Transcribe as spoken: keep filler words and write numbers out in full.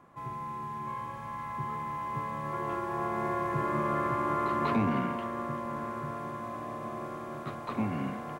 Cocoon. Cocoon.